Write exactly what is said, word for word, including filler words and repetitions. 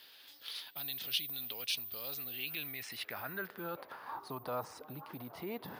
an den verschiedenen deutschen Börsen regelmäßig gehandelt wird, sodass Liquidität